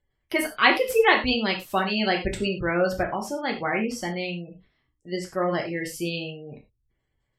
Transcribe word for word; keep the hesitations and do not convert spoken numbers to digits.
Because I could see that being, like, funny, like, between bros, but also, like, why are you sending this girl that you're seeing